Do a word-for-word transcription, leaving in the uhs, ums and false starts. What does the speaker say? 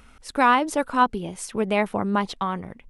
Scribes or copyists were therefore much honored.